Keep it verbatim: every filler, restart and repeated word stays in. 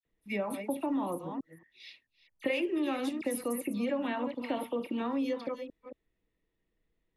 Avião ficou famosa. três milhões de pessoas seguiram ela porque ela falou que não ia trocar